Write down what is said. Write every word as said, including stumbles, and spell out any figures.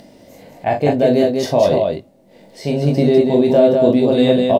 একের দাগে ছয়। সিন্ধি তীরের কবিতার কবি হলেন